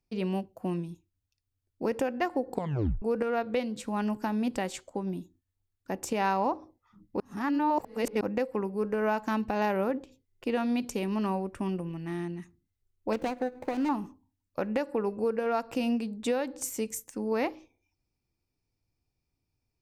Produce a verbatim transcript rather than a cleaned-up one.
bbiri mu kkumi. Wetodde ku luguudo lwa Ben kiwanuka mita kikumi. Kati awo hano wetodde ku luguudo lwa Kampala Road kilomita emu n'obutundu munaana. Weta ku kkono odde ku luguudo lwa King George sixth Way